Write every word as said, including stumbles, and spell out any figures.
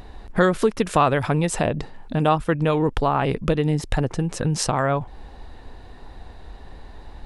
Her afflicted father hung his head, and offered no reply but in his penitence and sorrow.